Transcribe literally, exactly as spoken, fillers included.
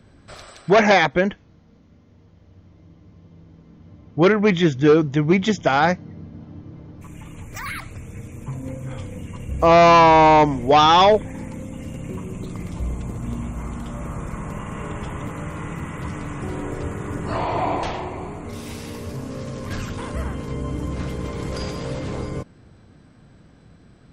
What happened? What did we just do? Did we just die? Um, wow.